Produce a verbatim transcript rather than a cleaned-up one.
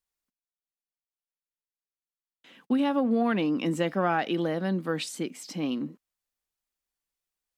We have a warning in Zechariah eleven, verse sixteen.